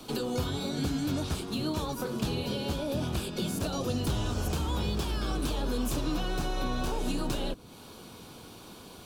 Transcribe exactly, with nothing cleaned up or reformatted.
The one you won't forget. It's going down, it's going down, yelling timber. You better